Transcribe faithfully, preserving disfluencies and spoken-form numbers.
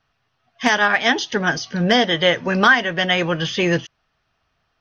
Had our instruments permitted it, we might have been able to see the